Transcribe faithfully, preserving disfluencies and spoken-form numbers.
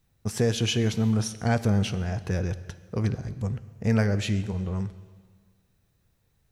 a szélsőséges nem lesz általánosan elterjedt a világban. Én legalábbis így gondolom.